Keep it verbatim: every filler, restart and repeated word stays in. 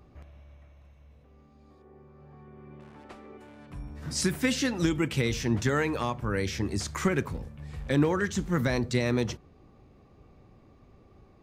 Sufficient lubrication during operation is critical in order to prevent damage